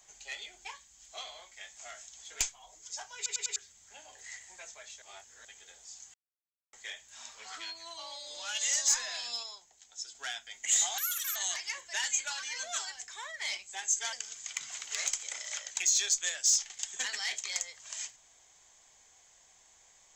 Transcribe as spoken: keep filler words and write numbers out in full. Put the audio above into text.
Can you? Yeah. Oh, okay. All right. Should we call him? Is that my shoes? No. I think that's my shirt. I think it is. Okay. What do we got here? What is it? This is wrapping. Oh, that's not even the... It's comics. That's not... Wicked. It's just this. I like it.